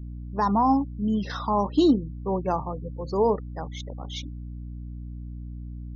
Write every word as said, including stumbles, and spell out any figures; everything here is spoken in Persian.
و ما می‌خواهیم رویاهای بزرگ داشته باشیم.